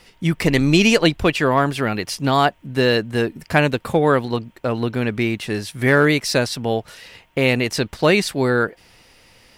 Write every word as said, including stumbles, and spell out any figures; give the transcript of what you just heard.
you can immediately put your arms around it. It's not the, the kind of the core of uh, Laguna Beach is very accessible, and it's a place where